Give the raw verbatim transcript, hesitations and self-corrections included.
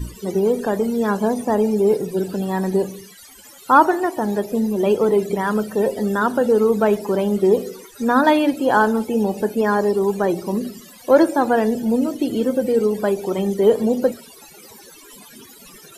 அது கடுமையாக சரிந்து விற்பனையானது. ஆபரண தங்கத்தின் விலை ஒரு கிராமுக்கு நாற்பது ரூபாய் குறைந்து நாலாயிரத்தி அறுநூற்றி முப்பத்தி ஆறு ரூபாய்க்கும், ஒரு சவரன் முன்னூற்றி இருபது ரூபாய் குறைந்து முப்பத்தி